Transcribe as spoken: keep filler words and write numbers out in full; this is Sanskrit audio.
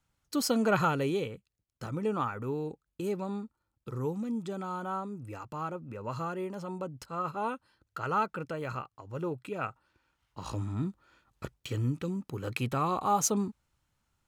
वस्तुसङ्ग्रहालये तमिळुनाडु एवं रोमन्जनानां व्यापारव्यवहारेण सम्बद्धाः कलाकृतयः अवलोक्य अहम् अत्यन्तं पुलकिता आसम्।